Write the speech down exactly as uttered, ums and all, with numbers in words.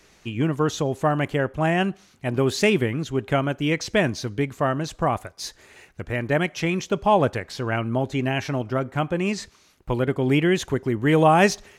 The universal pharmacare plan, and those savings would come at the expense of Big Pharma's profits. The pandemic changed the politics around multinational drug companies. Political leaders quickly realized